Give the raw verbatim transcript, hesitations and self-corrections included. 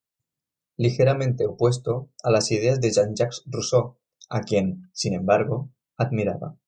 ligeramente opuesto a las ideas de Jean-Jacques Rousseau, a quien, sin embargo, admiraba.